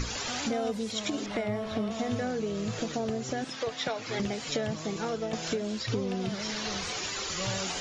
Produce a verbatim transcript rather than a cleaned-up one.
There will be street fair, from handbelling, performances, workshops and lectures, and outdoor film screenings.